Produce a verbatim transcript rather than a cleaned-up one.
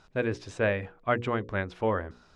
that is to say, our joint plans for him.